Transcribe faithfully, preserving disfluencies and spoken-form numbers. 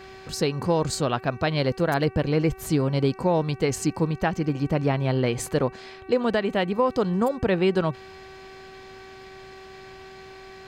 Forse è in corso la campagna elettorale per l'elezione dei Comites, i comitati degli italiani all'estero. Le modalità di voto non prevedono